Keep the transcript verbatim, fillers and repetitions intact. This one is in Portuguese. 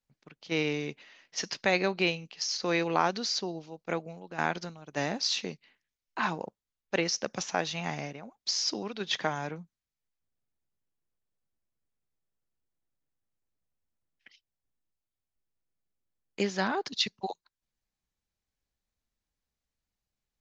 Porque se tu pega alguém que sou eu lá do sul, vou para algum lugar do Nordeste, ah, o preço da passagem aérea é um absurdo de caro. Exato, tipo,